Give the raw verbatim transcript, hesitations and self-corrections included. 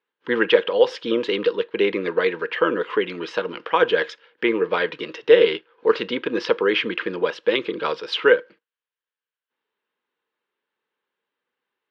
We reject all schemes aimed at liquidating the right of return or creating resettlement projects being revived again today, or to deepen the separation between the West Bank and Gaza Strip.